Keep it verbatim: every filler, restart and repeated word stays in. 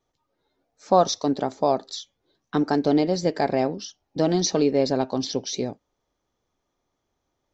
Forts contraforts, amb cantoneres de carreus, donen solidesa a la construcció.